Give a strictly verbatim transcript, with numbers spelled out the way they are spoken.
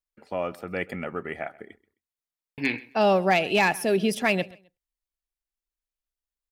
Claude, so they can never be happy. Mm-hmm. Oh, right. Yeah. So he's trying to